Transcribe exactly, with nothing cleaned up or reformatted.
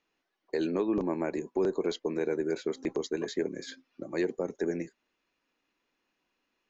El nódulo mamario puede corresponder a diversos tipos de lesiones, la mayor parte benignas.